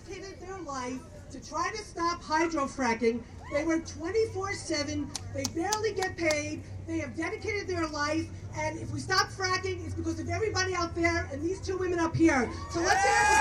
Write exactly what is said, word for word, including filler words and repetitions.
Their life to try to stop hydrofracking. They work twenty-four seven, they barely get paid, they have dedicated their life, and if we stop fracking, it's because of everybody out there and these two women up here. So let's hear